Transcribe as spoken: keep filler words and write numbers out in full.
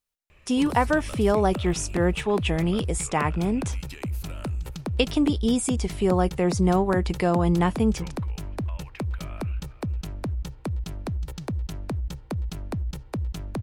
Do you ever feel like your spiritual journey is stagnant? It can be easy to feel like there's nowhere to go and nothing to do.